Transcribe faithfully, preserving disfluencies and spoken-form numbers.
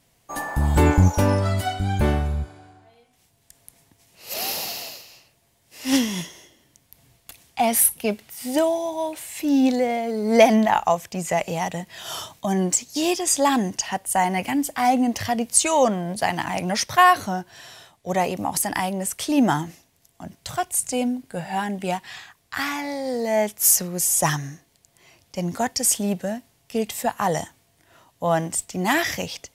Es gibt so viele Länder auf dieser Erde und jedes Land hat seine ganz eigenen Traditionen, seine eigene Sprache oder eben auch sein eigenes Klima. Und trotzdem gehören wir alle zusammen. Denn Gottes Liebe gilt für alle. Und die Nachricht,